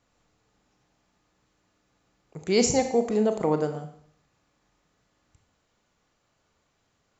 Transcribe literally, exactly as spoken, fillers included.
песня куплено продано